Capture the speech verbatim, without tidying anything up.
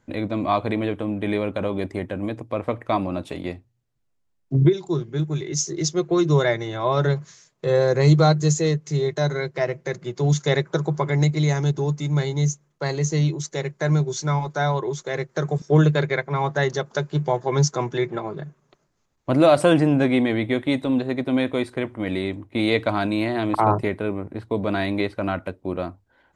एकदम आखिरी में जब तुम डिलीवर करोगे थिएटर में तो परफेक्ट काम होना चाहिए। बिल्कुल बिल्कुल, इस इसमें कोई दो राय नहीं है। और अ, रही बात जैसे थिएटर कैरेक्टर की, तो उस कैरेक्टर को पकड़ने के लिए हमें दो तीन महीने पहले से ही उस कैरेक्टर में घुसना होता है और उस कैरेक्टर को होल्ड करके रखना होता है जब तक कि परफॉर्मेंस कंप्लीट ना हो जाए। मतलब असल जिंदगी में भी, क्योंकि तुम जैसे कि तुम्हें कोई स्क्रिप्ट मिली कि ये कहानी है, हम इसका हाँ थिएटर इसको बनाएंगे, इसका नाटक पूरा,